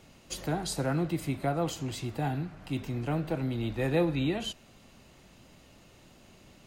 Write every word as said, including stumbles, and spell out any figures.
La resposta serà notificada al sol·licitant, qui tindrà un termini de deu dies